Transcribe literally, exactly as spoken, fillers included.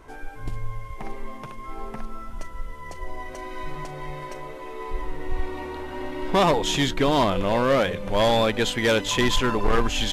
Well, she's gone. Alright. Well, I guess we gotta chase her to wherever she's